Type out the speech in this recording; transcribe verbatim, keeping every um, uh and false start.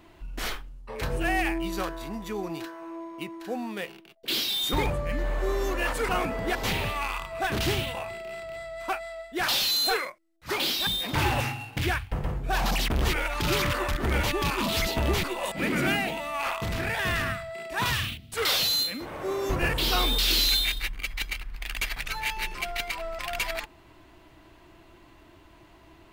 いざ尋常に一本目超旋風列弾やっやっやっ旋風列弾